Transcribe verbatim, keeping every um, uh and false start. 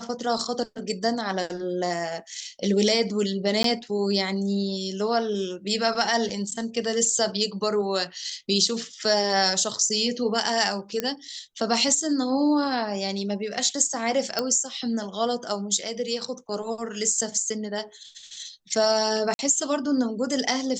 فترة خطر جدا على ال- الولاد والبنات، ويعني اللي هو ال- بيبقى بقى الإنسان كده لسه بيكبر وبيشوف آه، شخصيته بقى أو كده. فبحس إن هو يعني ما بيبقاش لسه عارف قوي الصح من الغلط، أو مش قادر ياخد قرار لسه في السن ده. فبحس برضو ان وجود الاهل